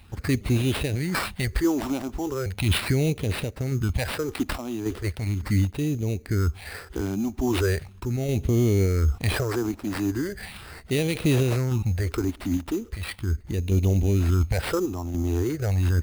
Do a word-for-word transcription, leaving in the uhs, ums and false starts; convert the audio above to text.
apporter plus de services. Et puis on voulait répondre à une question qu'un certain nombre de personnes qui travaillent avec les collectivités donc, euh, euh, nous posaient. Comment on peut euh, échanger avec les élus et avec les agents des collectivités, puisqu'il y a de nombreuses personnes dans les mairies, dans les